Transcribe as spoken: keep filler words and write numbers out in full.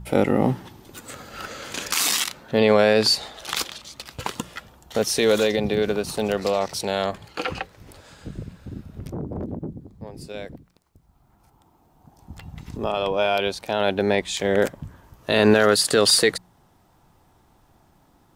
Federal. Anyways, let's see what they can do to the cinder blocks now. One sec. By the way, I just counted to make sure, and there was still six.